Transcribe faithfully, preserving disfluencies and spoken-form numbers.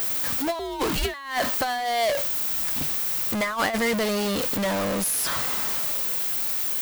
Well, yeah, but now everybody knows